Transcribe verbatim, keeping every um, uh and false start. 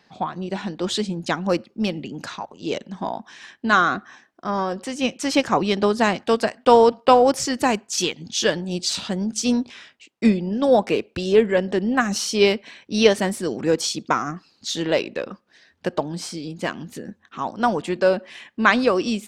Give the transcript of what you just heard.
哇，你的很多事情将会面临考验齁。那呃，这件这些考验都在都在都都是在检证你曾经允诺给别人的那些一二三四五六七八之类的的东西，这样子。好，那我觉得蛮有意思